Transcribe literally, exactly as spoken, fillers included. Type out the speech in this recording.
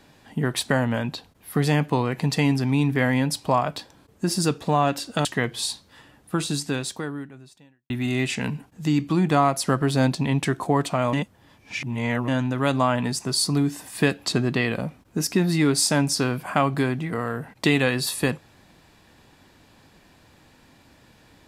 your experiment. For example, it contains a mean variance plot. This is a plot of scripts versus the square root of the standard deviation. The blue dots represent an interquartile, and the red line is the sleuth fit to the data. This gives you a sense of how good your data is fit.